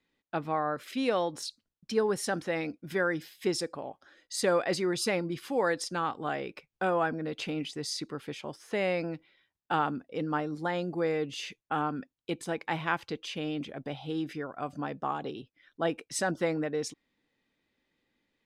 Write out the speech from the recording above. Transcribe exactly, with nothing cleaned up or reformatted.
of our fields deal with something very physical. So as you were saying before, it's not like, oh, I'm going to change this superficial thing um, in my language. Um, it's like I have to change a behavior of my body, like something that is